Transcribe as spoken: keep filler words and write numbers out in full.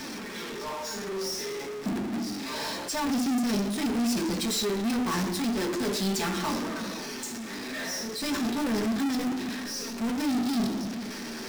这样子现在最危险的就是没有把罪的课题讲好了，所以很多人他们不愿意